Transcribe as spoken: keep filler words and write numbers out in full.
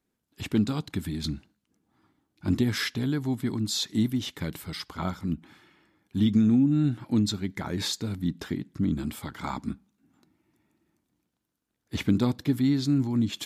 Ich bin dort gewesen. An der Stelle, wo wir uns Ewigkeit versprachen, liegen nun unsere Geister wie Tretminen vergraben. Ich bin dort gewesen, wo nicht